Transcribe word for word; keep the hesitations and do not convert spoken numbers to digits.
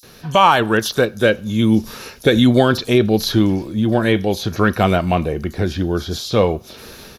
by, Rich, that, that you that you weren't able to you weren't able to drink on that Monday because you were just so